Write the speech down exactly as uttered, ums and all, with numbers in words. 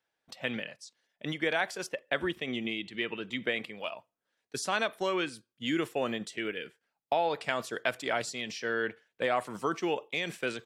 ten minutes, and you get access to everything you need to be able to do banking well. The sign-up flow is beautiful and intuitive. All accounts are F D I C insured. They offer virtual and physical